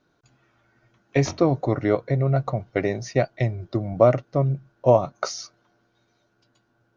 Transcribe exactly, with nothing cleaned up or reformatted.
Esto ocurrió en una conferencia en Dumbarton Oaks.